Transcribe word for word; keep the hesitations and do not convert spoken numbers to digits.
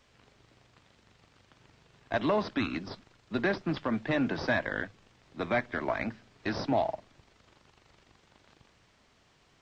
At low speeds, the distance from pin to center, the vector length, is small.